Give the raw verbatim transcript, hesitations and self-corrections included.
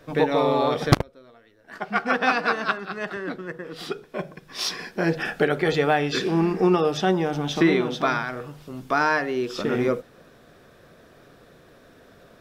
Un pero poco... se nota toda la vida. ¿Pero qué os lleváis? ¿Un, ¿Uno o dos años más o sí, menos? Sí, un par, un par y con sí. Oriol